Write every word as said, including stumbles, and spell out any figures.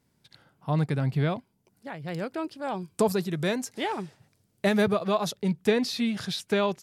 Hanneke, dankjewel. Ja, jij ook dankjewel. Tof dat je er bent. Ja. En we hebben wel als intentie gesteld